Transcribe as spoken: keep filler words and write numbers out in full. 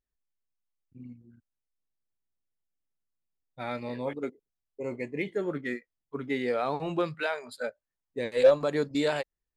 Mm. Ah, no, no, pero, pero qué triste porque, porque llevaban un buen plan, o sea, ya llevan varios días ahí.